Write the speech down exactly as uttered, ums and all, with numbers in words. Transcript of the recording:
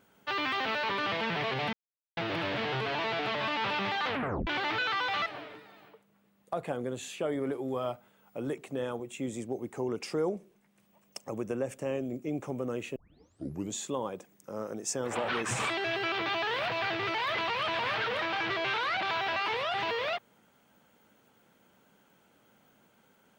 Okay, I'm going to show you a little uh, a lick now which uses what we call a trill uh, with the left hand in combination with a slide, uh, and it sounds like this.